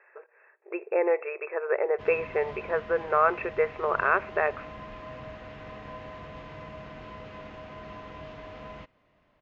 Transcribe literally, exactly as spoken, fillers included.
the energy, because of the innovation, because of the non-traditional aspects